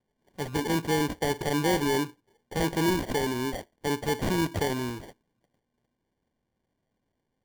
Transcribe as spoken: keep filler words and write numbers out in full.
has been influenced by Cambodian, Cantonese Chinese, and Teochew Chinese.